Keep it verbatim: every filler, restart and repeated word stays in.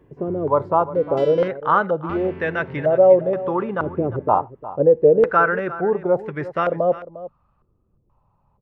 વરસાદને કારણે આ નદીએ તેના કિનારાઓને તોડી નાખ્યા હતા અને તેને કારણે પૂરગ્રસ્ત વિસ્તારમાં